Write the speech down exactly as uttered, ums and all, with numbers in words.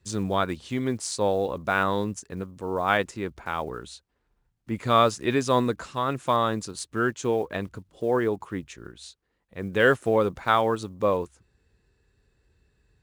reason why the human soul abounds in a variety of powers, because it is on the confines of spiritual and corporeal creatures, and therefore the powers of both